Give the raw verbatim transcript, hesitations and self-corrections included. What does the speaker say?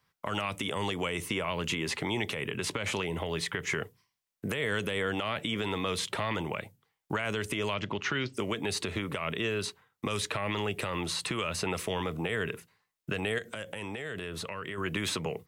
are not the only way theology is communicated, especially in Holy Scripture. There, they are not even the most common way. Rather, theological truth, the witness to who God is, most commonly comes to us in the form of narrative. The nar- uh, and narratives are irreducible.